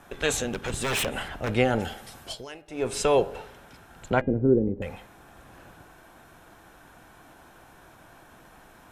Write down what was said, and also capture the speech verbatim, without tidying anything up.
Get this into position. Again, plenty of soap. It's not going to hurt anything.